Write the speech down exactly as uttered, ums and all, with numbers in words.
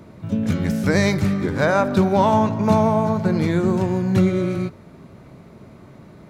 And you think you have to want more than you need.